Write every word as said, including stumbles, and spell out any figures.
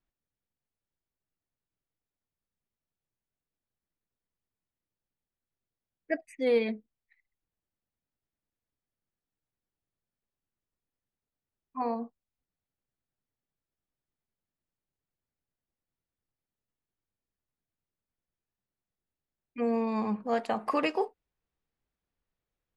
그치. 어, 음, 맞아. 그리고